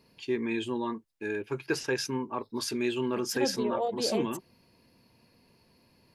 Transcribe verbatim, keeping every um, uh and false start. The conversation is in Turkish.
ki mezun olan e, fakülte sayısının artması, mezunların sayısının Tabii, artması mı?